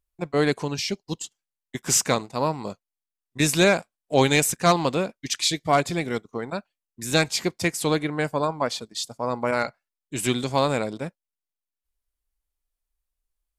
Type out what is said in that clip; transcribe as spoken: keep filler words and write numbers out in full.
böyle konuştuk. Wood bir kıskandı, tamam mı? Bizle oynayası kalmadı. Üç kişilik partiyle giriyorduk oyuna. Bizden çıkıp tek sola girmeye falan başladı işte falan, bayağı üzüldü falan herhalde.